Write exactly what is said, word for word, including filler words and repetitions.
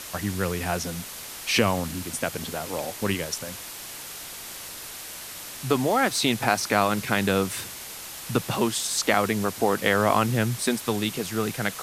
or he really hasn't shown he could step into that role. What do you guys think? The more I've seen Pascal in kind of the post-scouting report era on him, since the league has really kind of